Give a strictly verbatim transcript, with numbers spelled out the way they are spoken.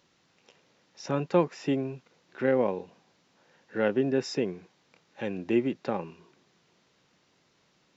Santokh Singh Grewal Ravinder Singh and David Tham